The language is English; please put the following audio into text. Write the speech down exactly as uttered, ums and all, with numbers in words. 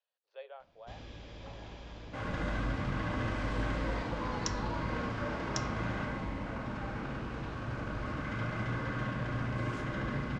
Zadok Lab.